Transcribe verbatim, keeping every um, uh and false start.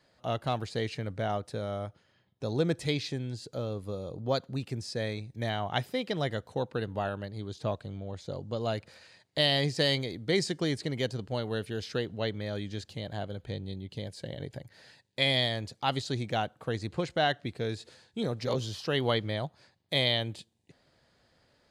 a conversation about uh, the limitations of uh, what we can say now. I think in like a corporate environment, he was talking more so, but like, and he's saying basically it's going to get to the point where if you're a straight white male, you just can't have an opinion. You can't say anything. And obviously he got crazy pushback because, you know, Joe's a straight white male. And